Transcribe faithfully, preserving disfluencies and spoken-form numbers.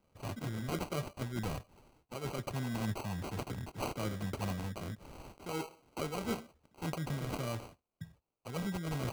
what the first I do that? That looks like twenty-one pounds fifty. It started in twenty nineteen. So, I was just thinking to myself, I was thinking to myself,